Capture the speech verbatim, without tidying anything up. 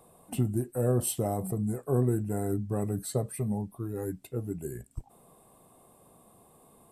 to the air staff in the early days bred exceptional creativity.